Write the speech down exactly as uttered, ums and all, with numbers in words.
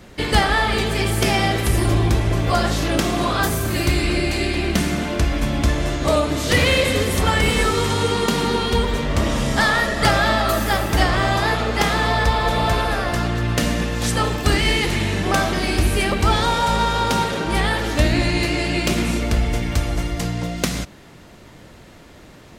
Дайте сердцу вашему остыть, он жизнь свою отдал тогда, чтоб вы могли сегодня жить.